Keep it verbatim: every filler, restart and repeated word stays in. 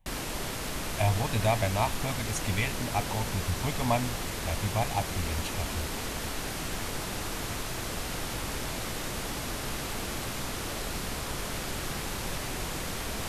Er wurde dabei Nachfolger des gewählten Abgeordneten Brüggemann, der die Wahl abgelehnt hatte.